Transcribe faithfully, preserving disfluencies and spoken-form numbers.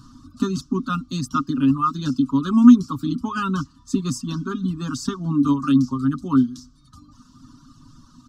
que disputan esta terreno adriático. De momento, Filippo Ganna sigue siendo el líder, segundo Renko Evenepoel.